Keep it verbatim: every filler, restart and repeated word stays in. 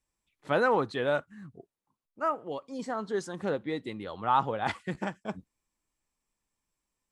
反正我觉得，那我印象最深刻的毕业典礼，我们拉回来。